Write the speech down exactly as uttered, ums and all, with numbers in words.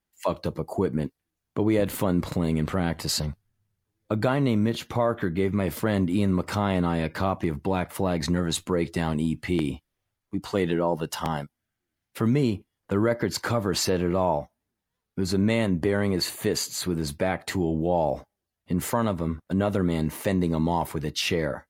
fucked up equipment, but we had fun playing and practicing. A guy named Mitch Parker gave my friend Ian Mackay and I a copy of Black Flag's Nervous Breakdown E P. We played it all the time. For me, the record's cover said it all. It was a man baring his fists with his back to a wall. In front of him, another man fending him off with a chair.